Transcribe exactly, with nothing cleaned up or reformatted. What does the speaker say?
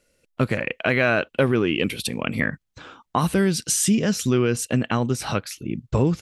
Okay, I got a really interesting one here. Authors C S. Lewis and Aldous Huxley both